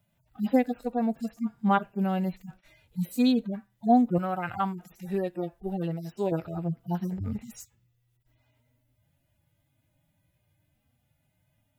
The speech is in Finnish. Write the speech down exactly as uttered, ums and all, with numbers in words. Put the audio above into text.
asiakaskokemuksesta, markkinoinnista ja siitä, onko Noran ammatista hyötyä puhelimen ja suojakalvon asentamisessa.